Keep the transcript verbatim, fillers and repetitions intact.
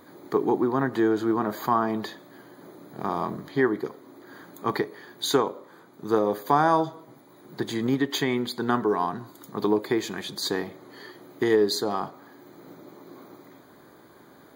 But what we want to do is we want to find, um, here we go. Okay, so the file that you need to change the number on, or the location I should say, is uh,